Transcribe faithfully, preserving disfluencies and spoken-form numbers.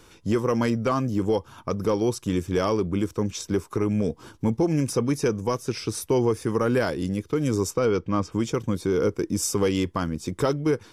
Евромайдан, его отголоски или филиалы были в том числе в Крыму. Мы помним события двадцать шестого февраля, и никто не заставит нас вычеркнуть это из своей памяти. Как бы